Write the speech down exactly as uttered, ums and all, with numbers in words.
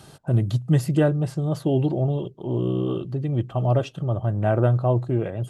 Hani gitmesi gelmesi nasıl olur onu e, dediğim gibi tam araştırmadım. Hani nereden kalkıyor, en